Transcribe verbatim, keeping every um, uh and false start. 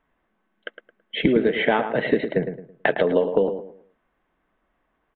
She was a shop assistant at the local